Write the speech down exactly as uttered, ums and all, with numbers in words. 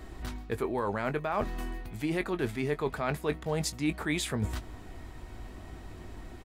If it were a roundabout, vehicle-to-vehicle conflict points decrease from